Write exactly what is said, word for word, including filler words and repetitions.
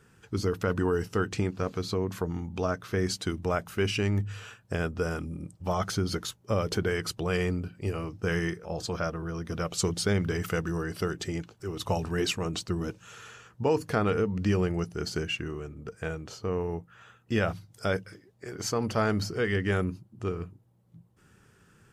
It was their February thirteenth episode, From Blackface to Blackfishing. And then Vox's uh, Today Explained, you know, they also had a really good episode, same day, February thirteenth. It was called Race Runs Through It. Both kind of dealing with this issue. And, and so, yeah, I, sometimes, again, the